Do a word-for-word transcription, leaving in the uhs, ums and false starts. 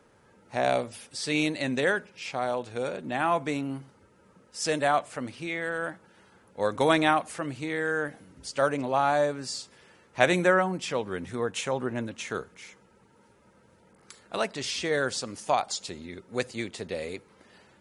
have seen in their childhood now being sent out from here or going out from here, starting lives, having their own children who are children in the church. I'd like to share some thoughts to you with you today